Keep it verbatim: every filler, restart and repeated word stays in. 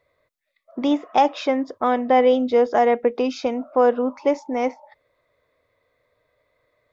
These actions earned the Rangers a reputation for ruthlessness.